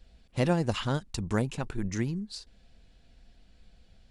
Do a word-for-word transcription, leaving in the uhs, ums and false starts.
Had I the heart to break up her dreams?